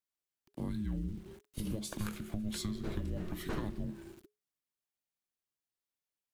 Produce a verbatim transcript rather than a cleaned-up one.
Aí eu vou mostrar aqui pra vocês aqui o amplificador.